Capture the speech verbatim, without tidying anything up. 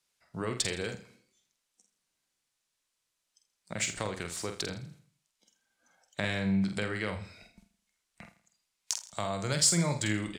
rotate it. Actually, probably could have flipped it. And there we go. Uh, the next thing I'll do